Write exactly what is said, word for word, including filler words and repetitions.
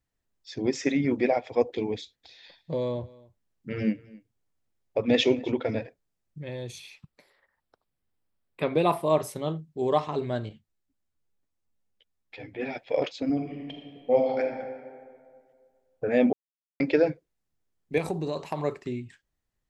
سويسري وبيلعب في خط الوسط. اه. امم طب ماشي، قول كله كمان. ماشي. كان بيلعب في ارسنال وراح المانيا. كان بيلعب في ارسنال، راح، تمام كده. بياخد بطاقات حمراء كتير.